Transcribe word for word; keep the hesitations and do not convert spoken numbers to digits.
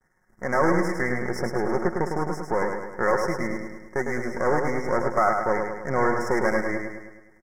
An L E D screen is simply a liquid crystal display, or L C D, that uses L E Ds as a backplate in order to save energy.